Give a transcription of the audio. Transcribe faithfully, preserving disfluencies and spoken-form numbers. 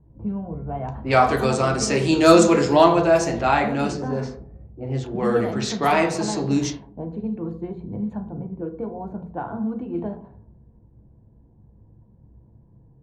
The author goes on to say he knows what is wrong with us and diagnoses this in his word and prescribes a solution.